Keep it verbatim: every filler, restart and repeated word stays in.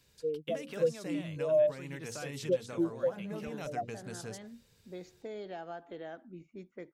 Make the same no-brainer decision as over one million other businesses. Beste era batera bizitzeko